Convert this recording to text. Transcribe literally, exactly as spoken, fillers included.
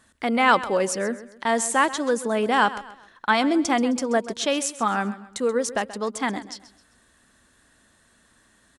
And now, Poyser, as Satchel is laid up, I am intending to let the Chase farm to a respectable tenant.